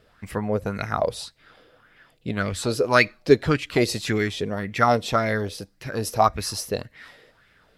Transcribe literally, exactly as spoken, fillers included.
from within the house. You know, so it's like the Coach K situation, right? Jon Scheyer is his top assistant.